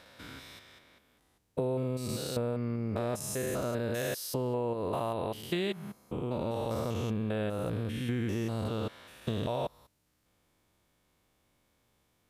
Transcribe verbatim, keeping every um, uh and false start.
Und ähm, das ist so auch die Bühne.